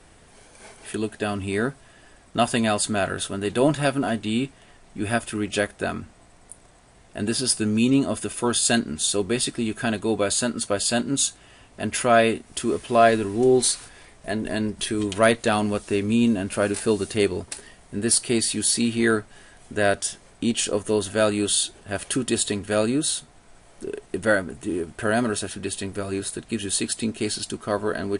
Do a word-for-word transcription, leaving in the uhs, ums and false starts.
If you look down here, nothing else matters. When they don't have an I D, you have to reject them. And this is the meaning of the first sentence. So basically you kind of go by sentence by sentence and try to apply the rules and, and to write down what they mean and try to fill the table. In this case you see here that each of those values have two distinct values. The parameters have two distinct values. That gives you sixteen cases to cover, and which